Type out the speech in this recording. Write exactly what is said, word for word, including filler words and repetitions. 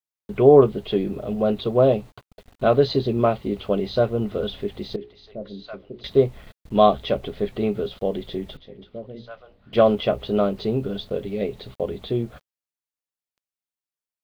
the door of the tomb and went away. Now this is in Matthew twenty-seven, verse fifty-six to sixty, Mark chapter fifteen, verse forty-two to forty-seven, John chapter nineteen, verse thirty-eight to forty-two,